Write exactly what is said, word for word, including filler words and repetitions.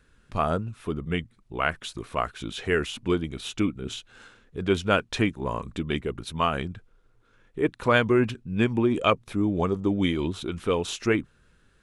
Pon, for the mink lacks the fox's hair-splitting astuteness, and does not take long to make up its mind. It clambered nimbly up through one of the wheels and fell straight